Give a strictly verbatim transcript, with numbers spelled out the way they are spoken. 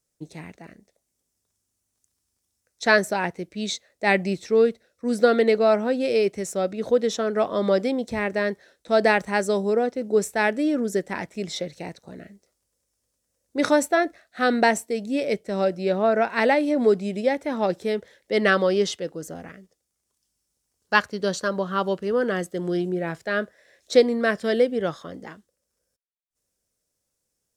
می کردند. چند ساعت پیش در دیترویت روزنامه‌نگارهای اعتصابی خودشان را آماده می کردند تا در تظاهرات گسترده روز تعطیل شرکت کنند. می خواستند همبستگی اتحادیه ها را علیه مدیریت حاکم به نمایش بگذارند. وقتی داشتم با هواپیما نزد موری می رفتم، چنین مطالبی را خواندم.